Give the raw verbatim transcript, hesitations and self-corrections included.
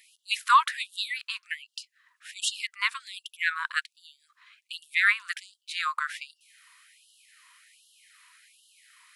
We thought her very ignorant, for she had never learned grammar at all, and very little geography.